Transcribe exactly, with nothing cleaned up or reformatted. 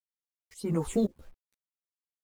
xenofob